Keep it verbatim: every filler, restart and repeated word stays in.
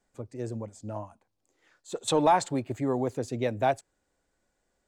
conflict is and what it's not. So, so last week, if you were with us again, that's